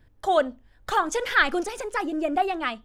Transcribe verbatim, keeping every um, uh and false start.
คุณของฉันหายคุณจะให้ฉันใจเย็นๆได้ยังไง